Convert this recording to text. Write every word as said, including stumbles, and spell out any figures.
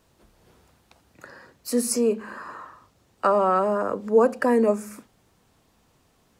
to see uh what kind of